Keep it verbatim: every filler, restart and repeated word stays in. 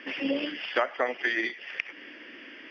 Got comfy.